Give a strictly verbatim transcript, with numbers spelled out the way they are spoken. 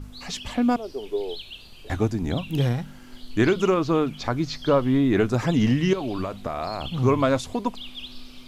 팔십팔만 원 정도 되거든요. 네. 예를 들어서 자기 집값이 예를 들어 한 일, 이억 올랐다. 그걸 만약 소득